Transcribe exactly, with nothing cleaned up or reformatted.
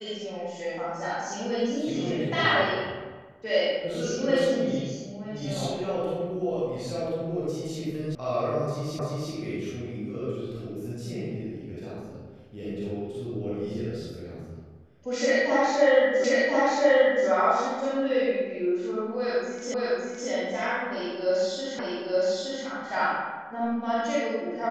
金融学方向，行为经济学大的一对，以行为分析、行为金融。你是要通过你是要通过机器分析，呃，让机器机器给出一个就是投资建议的一个这样子的研究，就是我理解的是这个样子的。不是，它是主是它是主要是针对于，比如说，如果有机器如果有机器人加入的一个市场的一个市场上，那么这个股票